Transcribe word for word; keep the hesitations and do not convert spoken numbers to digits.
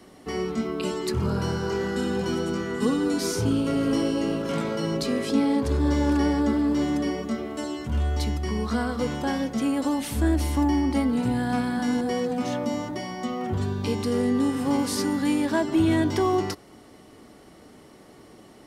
Et toi aussi, tu viendras, tu pourras repartir au fin fond des nuages et de nouveau sourire à bien d'autres.